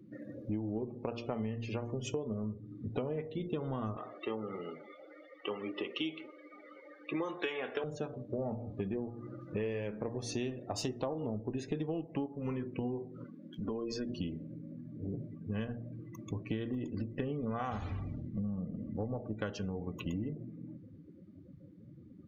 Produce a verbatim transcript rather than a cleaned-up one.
e o outro praticamente já funcionando. Então aqui tem, uma, tem, um, tem um item aqui que, que mantém até um certo ponto, entendeu? É, para você aceitar ou não. Por isso que ele voltou para o monitor dois aqui, né? Porque ele, ele tem lá um, vamos aplicar de novo aqui.